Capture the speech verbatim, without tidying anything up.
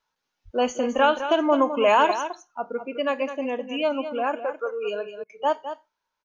Les centrals termonuclears aprofiten aquesta energia nuclear per produir electricitat.